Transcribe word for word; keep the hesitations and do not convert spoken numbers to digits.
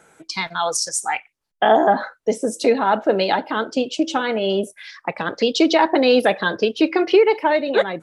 ten, I was just like, ugh, this is too hard for me. I can't teach you Chinese. I can't teach you Japanese. I can't teach you computer coding. And I